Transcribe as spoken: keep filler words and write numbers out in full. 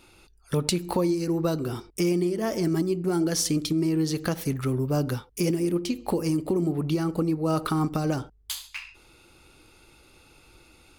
Lutikko y'e Lubaga. Eno era emanyiddwa nga Saint Mary's Cathedral Lubaga. Eno ye lutikko enkulu mu budyankoni bwa Kampala.